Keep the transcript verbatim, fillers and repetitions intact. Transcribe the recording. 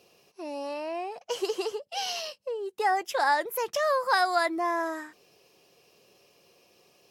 哎，吊床在召唤我呢。